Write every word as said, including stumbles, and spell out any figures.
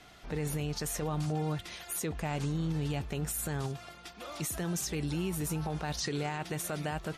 Presente seu amor, seu carinho e atenção. Estamos felizes em compartilhar dessa data